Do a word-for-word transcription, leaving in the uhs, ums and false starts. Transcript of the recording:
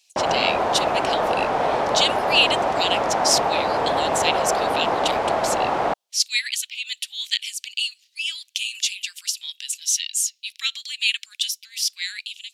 Today, Jim McKelvey. Jim created the product Square alongside his co-founder Jack Dorsey. Square is a payment tool that has been a real game changer for small businesses. You've probably made a purchase through Square even if